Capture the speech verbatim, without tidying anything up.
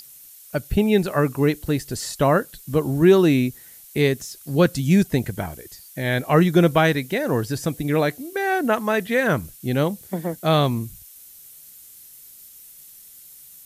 opinions are a great place to start, but really it's what do you think about it? And are you going to buy it again? Or is this something you're like, man, not my jam, you know? Mm-hmm. Um,